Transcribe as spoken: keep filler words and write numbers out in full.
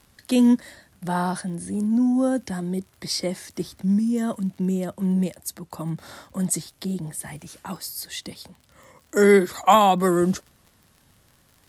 ging, waren sie nur damit beschäftigt, mehr und mehr und mehr zu bekommen und sich gegenseitig auszustechen. »Ich habe